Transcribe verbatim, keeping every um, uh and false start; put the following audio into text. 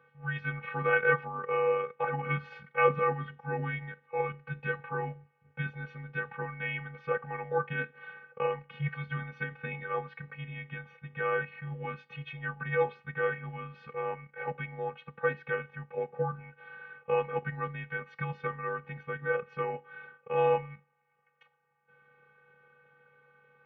reason for that ever. Uh, I was, as I was growing uh, the DentPro business and the DentPro name in the Sacramento market, um, Keith was doing the same thing, and I was competing against the guy who was teaching everybody else, the guy who was um, helping launch the price guide through Paul Corden, um, helping run the advanced skills seminar, things like that. So, um,